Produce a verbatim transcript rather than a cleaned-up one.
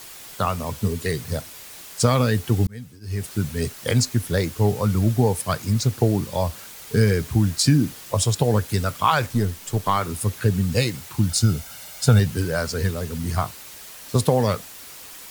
Der er nok noget galt her. Så er der et dokument vedhæftet med danske flag på og logoer fra Interpol og øh, politiet, og så står der Generaldirektoratet for Kriminalpolitiet. Sådan et ved jeg altså heller ikke, om vi har. Så står der